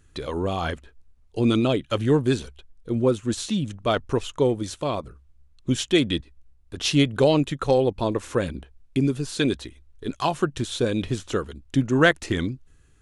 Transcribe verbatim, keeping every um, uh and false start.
arrived on the night of your visit and was received by Prascovi's father, who stated that she had gone to call upon a friend in the vicinity and offered to send his servant to direct him